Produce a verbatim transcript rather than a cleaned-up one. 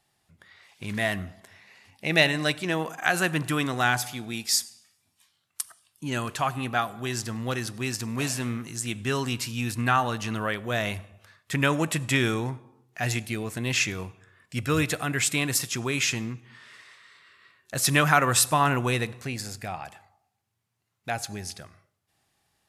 Amen. Amen. And like, you know, as I've been doing the last few weeks, you know, talking about wisdom, what is wisdom? Wisdom is the ability to use knowledge in the right way, to know what to do as you deal with an issue, the ability to understand a situation as to know how to respond in a way that pleases God. That's wisdom.